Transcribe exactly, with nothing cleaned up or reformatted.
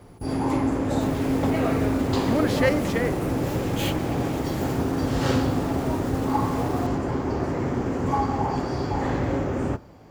You want to shave? Shave.